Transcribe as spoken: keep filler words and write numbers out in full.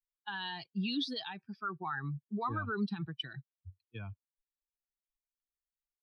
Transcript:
Uh, usually I prefer warm, warmer yeah. room temperature. Yeah.